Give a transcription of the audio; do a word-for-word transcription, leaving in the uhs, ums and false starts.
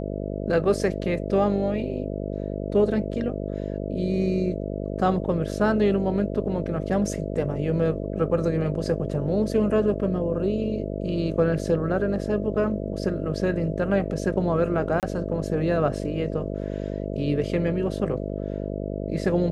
La cosa es que estábamos ahí, todo tranquilo, y estábamos conversando y en un momento como que nos quedamos sin tema. Yo me recuerdo que me puse a escuchar música un rato, después me aburrí y con el celular en esa época usé, lo usé de linterna y empecé como a ver la casa, cómo se veía vacía y todo. Y dejé a mi amigo solo. Hice como un